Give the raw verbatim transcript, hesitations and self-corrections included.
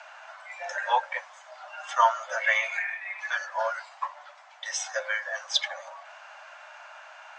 Walked in from the rain and all disheveled and streaming.